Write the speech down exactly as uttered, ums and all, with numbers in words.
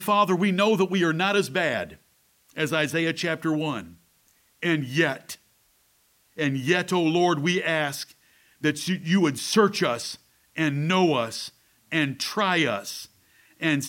Father, we know that we are not as bad as Isaiah chapter one. And yet, and yet, O Lord, we ask that you would search us and know us and try us and